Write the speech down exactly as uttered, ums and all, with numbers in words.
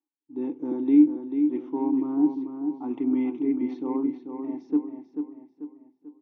The early reformers ultimately dissolved as a